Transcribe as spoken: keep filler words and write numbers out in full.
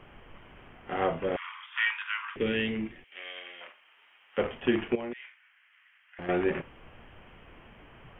I've uh, seen everything uh, up to two twenty. Uh,